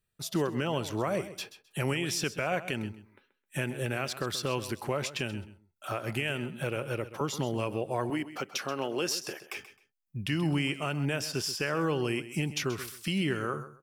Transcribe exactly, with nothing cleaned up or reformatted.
Stuart Mill is right. And we need to sit back and and, and ask ourselves the question, uh, again, at a, at a personal level, are we paternalistic? Do we unnecessarily interfere